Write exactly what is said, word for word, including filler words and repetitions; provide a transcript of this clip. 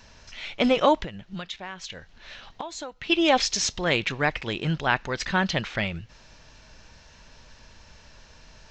And they open much faster. Also, P D Fs display directly in Blackboard's content frame.